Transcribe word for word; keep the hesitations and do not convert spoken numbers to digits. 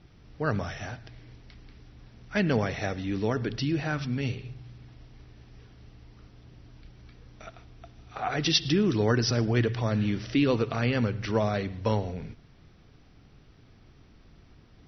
Where am I at? I know I have you, Lord, but do you have me? I just do, Lord, as I wait upon you, feel that I am a dry bone.